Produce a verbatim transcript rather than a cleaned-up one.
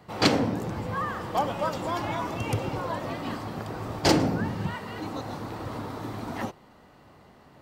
Vamos, vamos, vamos.